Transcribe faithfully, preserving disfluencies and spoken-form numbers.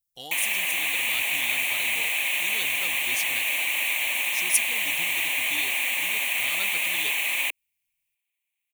Oxygen cylinder ബാക്കിയില്ലെന്ന് പറയുമ്പോൾ നിങ്ങൾ എന്താ ഉദ്ദേശിക്കണേ? ശ്വസിക്കാൻ ബുദ്ധിമുട്ടുന്ന കുട്ടിയെ നിങ്ങൾക്ക് കാണാൻ പറ്റുന്നില്ലേ?